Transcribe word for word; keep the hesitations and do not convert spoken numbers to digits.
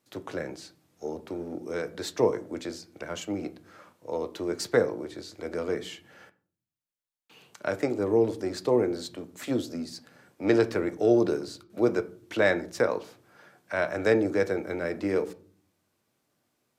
to cleanse, or to uh, destroy, which is lehashmid, or to expel, which is legaresh. I think the role of the historian is to fuse these military orders with the plan itself, uh, and then you get an, an idea of